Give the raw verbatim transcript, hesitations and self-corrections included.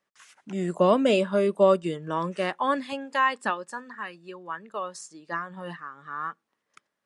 如果未去過元朗嘅安興街就真係要搵個時間去行下